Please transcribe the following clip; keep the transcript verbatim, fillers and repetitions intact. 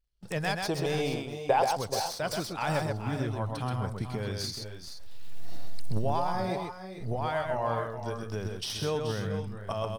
And that, and that to me, that's what that's, that's what I have a really hard time with, because why why are the, the children of